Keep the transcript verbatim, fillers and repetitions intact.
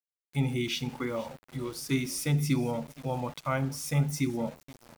in Haitian Creole. You will say Saint-Yvon one more time, Saint-Yvon.